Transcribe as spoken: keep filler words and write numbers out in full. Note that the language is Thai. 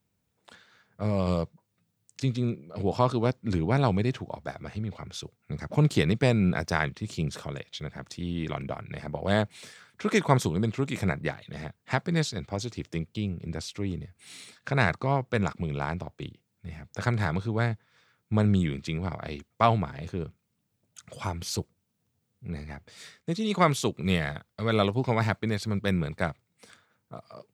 เอ่อจริงๆหัวข้อคือว่าหรือว่าเราไม่ได้ถูกออกแบบมาให้มีความสุขนะครับคนเขียนนี่เป็นอาจารย์อยู่ที่ King's College นะครับที่ลอนดอนนะครับบอกว่าธุรกิจความสุขนี่เป็นธุรกิจขนาดใหญ่นะฮะ Happiness and Positive Thinking Industry เนี่ยขนาดก็เป็นหลักหมื่นล้านต่อปีนะครับแต่คำถามก็คือว่ามันมีอยู่จริงๆเปล่าไอ้เป้าหมายคือความสุขนะครับในที่นี้ความสุขเนี่ยเวลาเราพูดคำว่า happiness มันเป็นเหมือนกับ